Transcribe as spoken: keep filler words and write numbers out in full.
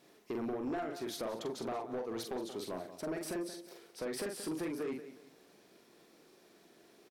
in a more narrative style, talks about what the response was like. Does that make sense? So he says some things that he